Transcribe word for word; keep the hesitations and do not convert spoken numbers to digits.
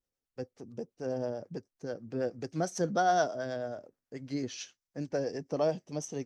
بت بت بت ب بتمثّل بقى آآ الجيش، أنت أنت رايح تمثّل